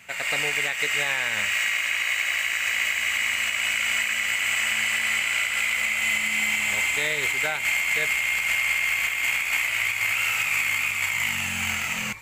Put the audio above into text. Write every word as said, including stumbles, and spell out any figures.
ketemu penyakitnya. Oke, sudah, sip.